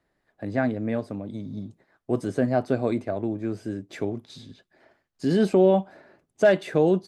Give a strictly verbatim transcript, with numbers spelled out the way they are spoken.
很像也没有什么意义。我只剩下最后一条路，就是求职。只是说，在求